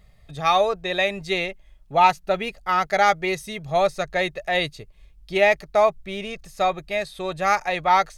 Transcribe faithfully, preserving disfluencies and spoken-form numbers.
सुझाओ देलनि जे वास्तविक आँकड़ा बेसी भऽ सकैत अछि किएक तँ पीड़ितसभकेँ सोझा अयबाक सम्भावना बेसी रहैत अछि।